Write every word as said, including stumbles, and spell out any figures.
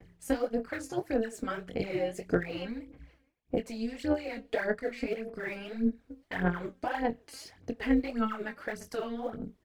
So the crystal for this month is green. It's usually a darker shade of green, um, but depending on the crystal,